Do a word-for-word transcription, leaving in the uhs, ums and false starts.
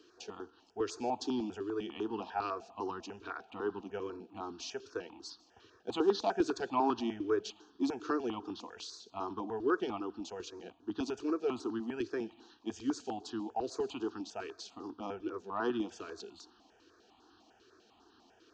where small teams are really able to have a large impact, are able to go and um, ship things. And so Haystack is a technology which isn't currently open source, um, but we're working on open sourcing it because it's one of those that we really think is useful to all sorts of different sites from uh, a variety of sizes.